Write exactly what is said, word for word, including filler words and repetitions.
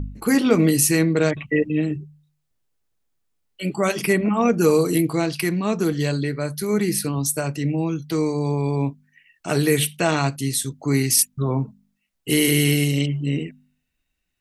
Quello mi sembra che in qualche modo, in qualche modo gli allevatori sono stati molto allertati su questo e